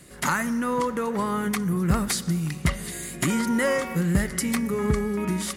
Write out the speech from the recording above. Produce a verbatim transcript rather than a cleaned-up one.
I know the one who loves me, he's never letting go this